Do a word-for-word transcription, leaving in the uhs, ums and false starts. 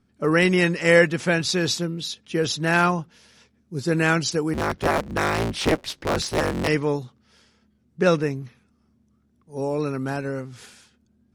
Iranian air defense systems. Just now it was announced that we knocked out nine ships plus their naval building, all in a matter of